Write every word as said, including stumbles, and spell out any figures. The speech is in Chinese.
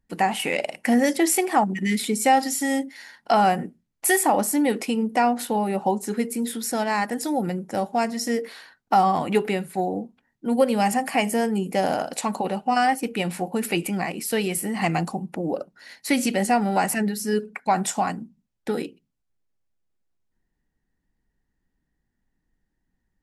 读大学，可是就幸好我们的学校就是，呃，至少我是没有听到说有猴子会进宿舍啦。但是我们的话就是，呃，有蝙蝠。如果你晚上开着你的窗口的话，那些蝙蝠会飞进来，所以也是还蛮恐怖的。所以基本上我们晚上就是关窗。对。